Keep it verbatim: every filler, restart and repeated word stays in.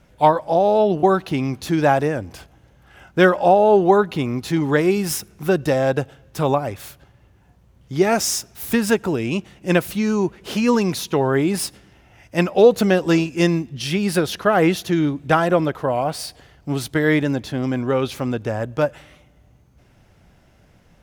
are all working to that end. They're all working to raise the dead to life. Yes, physically, in a few healing stories, and ultimately in Jesus Christ, who died on the cross, was buried in the tomb, and rose from the dead. But